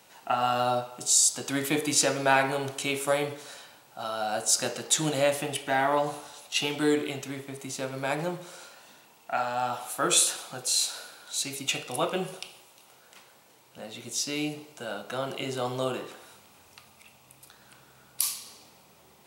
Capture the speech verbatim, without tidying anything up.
Uh, it's the three fifty-seven Magnum K-frame. Uh, it's got the two and a half inch barrel, chambered in three fifty-seven Magnum. Uh, first, let's safety check the weapon. As you can see, the gun is unloaded.